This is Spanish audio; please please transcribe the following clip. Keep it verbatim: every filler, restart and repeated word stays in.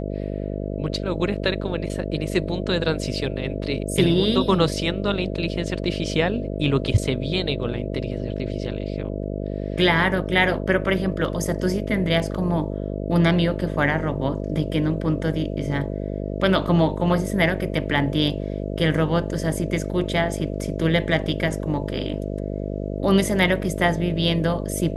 Mucha locura estar como en esa, en ese punto de transición entre el mundo Sí, conociendo a la inteligencia artificial y lo que se viene con la inteligencia artificial en Geo. claro, claro. Pero por ejemplo, o sea, tú sí tendrías como un amigo que fuera robot, de que en un punto, di- o sea, bueno, como, como ese escenario que te planteé, que el robot, o sea, si te escucha, si, si tú le platicas como que un escenario que estás viviendo, si